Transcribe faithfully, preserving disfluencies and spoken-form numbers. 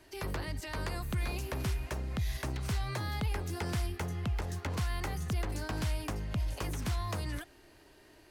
If I tell you free, to manipulate, when I stipulate, it's going